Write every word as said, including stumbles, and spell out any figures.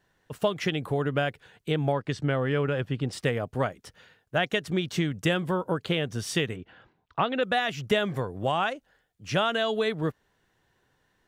a functioning quarterback in Marcus Mariota if he can stay upright. That gets me to Denver or Kansas City. I'm going to bash Denver. Why? John Elway re-